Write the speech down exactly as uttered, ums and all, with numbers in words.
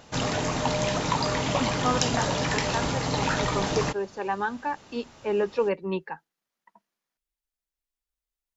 Hizo obras importantes en el Concierto de Salamanca y el otro Guernica.